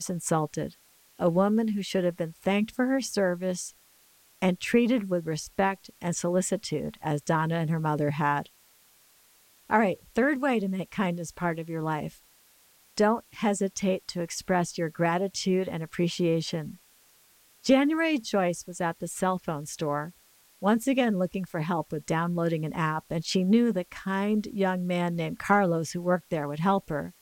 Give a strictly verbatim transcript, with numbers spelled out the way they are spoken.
was insulted, a woman who should have been thanked for her service and treated with respect and solicitude, as Donna and her mother had. All right, third way to make kindness part of your life. Don't hesitate to express your gratitude and appreciation. January Joyce was at the cell phone store, once again looking for help with downloading an app, and she knew the kind young man named Carlos who worked there would help her.